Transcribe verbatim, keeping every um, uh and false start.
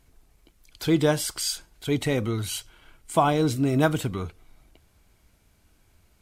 Three desks, three tables, files and the inevitable.